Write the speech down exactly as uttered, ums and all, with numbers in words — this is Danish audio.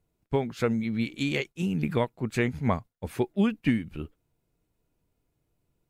punkt, som vi jeg egentlig godt kunne tænke mig at få uddybet.